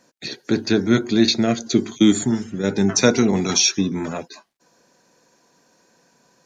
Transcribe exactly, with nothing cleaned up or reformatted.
Ich bitte wirklich nachzuprüfen, wer den Zettel unterschrieben hat.